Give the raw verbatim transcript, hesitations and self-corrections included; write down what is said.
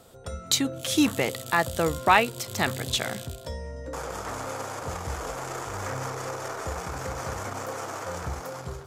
to keep it at the right temperature.